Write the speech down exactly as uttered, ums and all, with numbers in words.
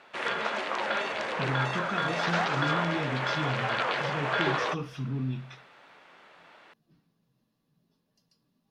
Lantoka geza animalia bitxia da, ez baitu euskal zurrunik.